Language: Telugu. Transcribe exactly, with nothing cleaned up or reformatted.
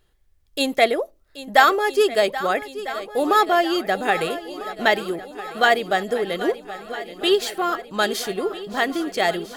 ఇంతలో దామాజీ గైక్వాడ్ ఉమాబాయి దభాడే మరియు వారి బంధువులను పీష్వా మనుషులు బంధించారు.